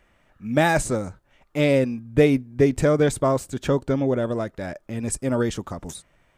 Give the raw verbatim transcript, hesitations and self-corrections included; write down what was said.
Massa, and they they tell their spouse to choke them or whatever like that, and it's interracial couples.